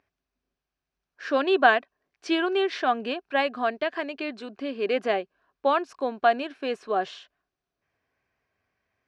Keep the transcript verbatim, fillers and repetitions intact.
শনিবার চিরুনির সঙ্গে প্রায় ঘণ্টাখানেকের যুদ্ধে হেরে যায় পন্ডস কোম্পানির ফেস ওয়াশ।